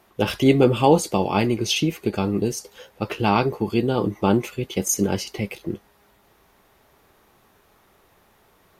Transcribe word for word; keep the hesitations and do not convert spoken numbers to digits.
Nachdem beim Hausbau einiges schiefgegangen ist, verklagen Corinna und Manfred jetzt den Architekten.